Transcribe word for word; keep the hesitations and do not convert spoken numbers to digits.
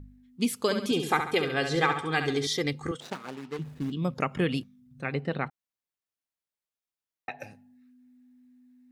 Visconti infatti aveva girato una delle scene cruciali del film proprio lì, tra le terrazze.